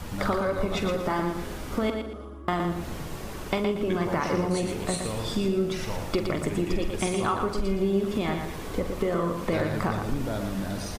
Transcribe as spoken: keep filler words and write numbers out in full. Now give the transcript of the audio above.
color a picture with them, play them, anything like that. It will make a huge difference if you take any opportunity you can to fill their cup.